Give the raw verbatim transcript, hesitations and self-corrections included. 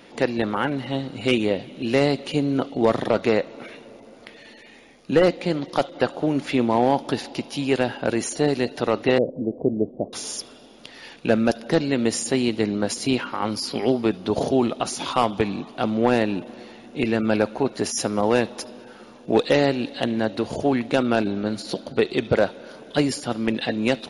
اتكلم عنها هي لكن والرجاء. لكن قد تكون في مواقف كتيرة رسالة رجاء لكل شخص. لما اتكلم السيد المسيح عن صعوبة دخول أصحاب الأموال إلى ملكوت السماوات، وقال أن دخول جمل من ثقب إبرة أيسر من أن يدخل